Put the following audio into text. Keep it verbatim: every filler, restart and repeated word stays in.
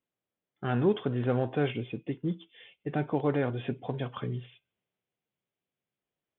Un autre désavantage de cette technique est un corollaire de cette première prémisse.